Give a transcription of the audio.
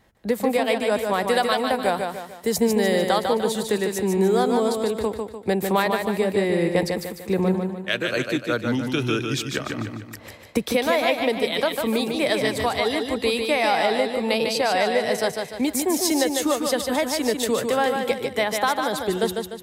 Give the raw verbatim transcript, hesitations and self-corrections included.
Det fungerer rigtig godt for mig. Det er der mange, der gør. Det er sådan, øh, der er også nogen, der synes, det er lidt sådan en nederen måde at spille på. Men for mig, der fungerer det ganske glimrende. Er det rigtigt, at der er et mus, der hedder Isbjørnen? Det kender jeg ikke, men det er der formentlig. Altså, jeg tror, alle bodegaer og alle gymnasier og alle... Altså, mit sådan signatur, hvis jeg skulle have et signatur, det var, da jeg startede med at spille, der